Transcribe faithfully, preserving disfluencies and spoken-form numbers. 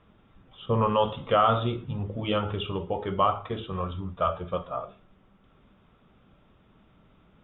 Sono noti casi in cui anche solo poche bacche sono risultate fatali.